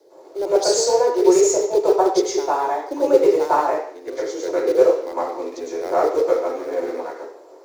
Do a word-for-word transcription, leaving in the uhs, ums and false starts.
una persona che volesse appunto partecipare, come deve fare? Il professore libero, ma anche contingente alto per mantenere una